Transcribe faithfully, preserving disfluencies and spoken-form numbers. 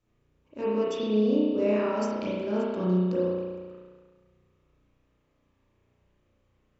Albertini Warehouse and Love Bonito